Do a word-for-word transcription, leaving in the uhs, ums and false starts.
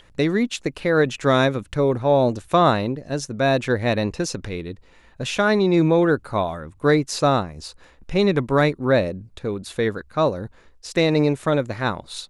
They reached the carriage drive of Toad Hall to find, as the Badger had anticipated, a shiny new motor car of great size, painted a bright red, Toad's favorite color, standing in front of the house.